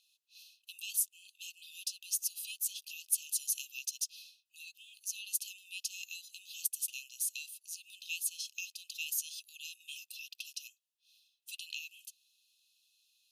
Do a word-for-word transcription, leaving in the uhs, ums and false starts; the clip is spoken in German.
Im Westen werden heute bis zu vierzig Grad Celsius erwartet. Morgen soll das Thermometer auch im Rest des Landes auf siebenunddreißig, achtunddreißig oder mehr Grad klettern. Für den Abend